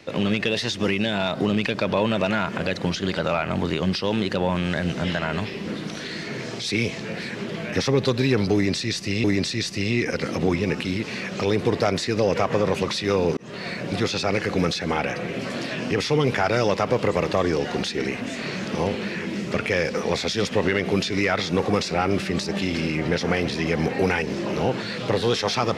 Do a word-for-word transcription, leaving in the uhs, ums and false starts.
Una mica deixa esbrinar una mica cap a on ha d'anar aquest concili català, no? Vull dir, on som i cap a on hem d'anar, no? Sí. Jo sobretot diria, vull insistir, vull insistir avui aquí en la importància de l'etapa de reflexió diocesana que comencem ara. I som encara a l'etapa preparatòria del concili, no? Perquè les sessions pròpiament conciliars no començaran fins d'aquí més o menys, diguem, un any, no? Però tot això s'ha de